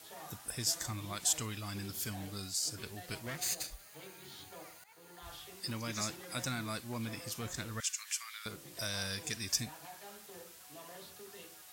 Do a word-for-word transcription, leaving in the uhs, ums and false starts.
the, his kind of like storyline in the film was a little bit rushed. In a way, like, I don't know, like one minute he's working at a restaurant trying to uh, get the attention,